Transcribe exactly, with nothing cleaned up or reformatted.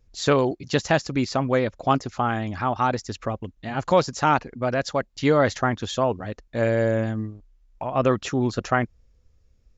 So it just has to be some way of quantifying how hard is this problem. And of course, it's hard, but that's what Jira is trying to solve, right? Um, other tools are trying